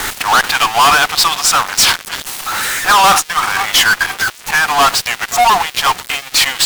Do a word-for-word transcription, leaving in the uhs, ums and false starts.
directed a lot of episodes of Severance. Had a lot to do with it, he sure did. Had a lot to do. Before we jump into